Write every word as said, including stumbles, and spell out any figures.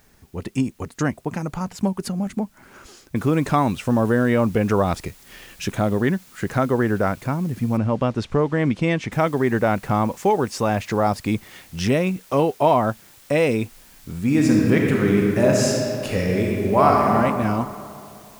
what to eat, what to drink, what kind of pot to smoke, and so much more, including columns from our very own Ben Joravsky. Chicago Reader, chicago reader dot com. And if you want to help out this program, you can, chicago reader dot com forward slash Joravsky, J O R A, V as in victory, S K Y. All right, now,